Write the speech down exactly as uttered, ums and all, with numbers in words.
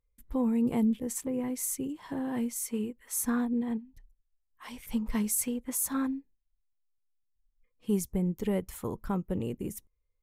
pouring endlessly. I see her, I see the sun, and I think I see the sun. He's been dreadful company these